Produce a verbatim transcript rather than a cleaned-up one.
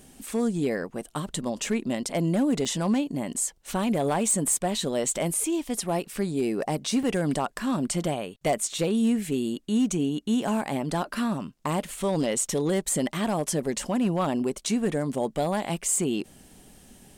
Full year with optimal treatment and no additional maintenance. Find a licensed specialist and see if it's right for you at Juvederm dot com today. That's J U V E D E R M dot com. Add fullness to lips in adults over twenty-one with Juvederm Volbella X C.